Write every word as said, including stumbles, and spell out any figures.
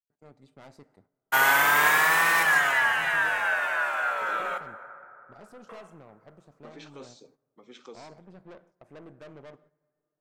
ما تجيش معاه سكه، بحس ملوش لازمه، ما بحبش افلام مفيش قصه مفيش اه ما قصه بحبش افلام افلام الدم برضه.